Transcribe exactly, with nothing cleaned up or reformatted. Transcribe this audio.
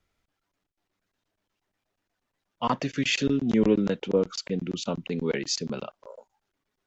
Artificial neural networks can do something very similar.